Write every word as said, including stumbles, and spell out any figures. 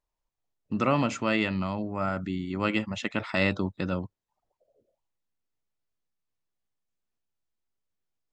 دراما شوية، إن هو بيواجه مشاكل حياته وكده.